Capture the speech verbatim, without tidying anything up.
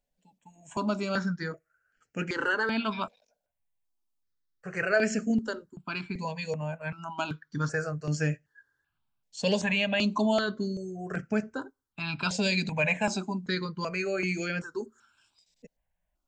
Tu, tu forma tiene más sentido. Porque rara vez los va- porque rara vez se juntan tu pareja y tus amigos, no, es- no es normal que pase eso, entonces solo sería más incómoda tu respuesta en el caso de que tu pareja se junte con tu amigo y obviamente tú.